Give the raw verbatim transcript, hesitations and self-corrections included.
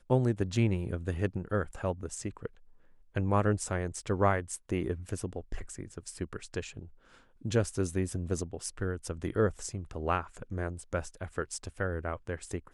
Only the genie of the hidden earth held this secret, and modern science derides the invisible pixies of superstition, just as these invisible spirits of the earth seem to laugh at man's best efforts to ferret out their secret